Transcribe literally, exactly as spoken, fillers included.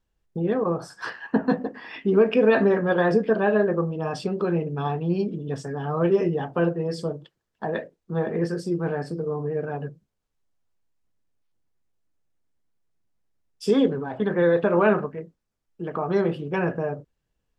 Mira vos. Igual que re- me, me resulta rara la combinación con el maní y la zanahoria, y aparte de eso, a la- me- eso sí me resulta como medio raro. Sí, me imagino que debe estar bueno porque la comida mexicana está